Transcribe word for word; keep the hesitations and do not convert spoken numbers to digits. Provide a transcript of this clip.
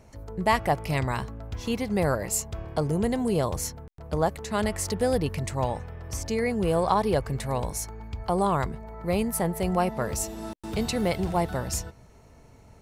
backup camera, heated mirrors, aluminum wheels, electronic stability control, steering wheel audio controls, alarm, rain sensing wipers, intermittent wipers.